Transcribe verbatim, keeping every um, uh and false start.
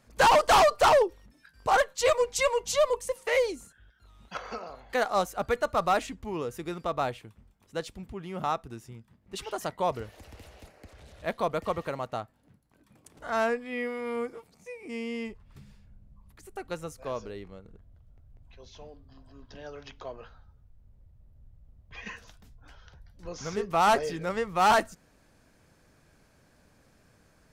Não, não, não! Para, Timo, Timo, Timo, o que você fez? Cara, ó, aperta pra baixo e pula, segurando pra baixo. Você dá tipo um pulinho rápido, assim. Deixa eu matar essa cobra. É cobra, é cobra que eu quero matar. Ah, Timo, não consegui. Por que você tá com essas cobras aí, mano? Que eu sou um, um treinador de cobra. Você não me bate, vai, não me bate.